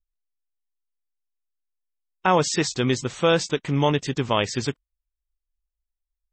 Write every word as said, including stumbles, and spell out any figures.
Our system is the first that can monitor devices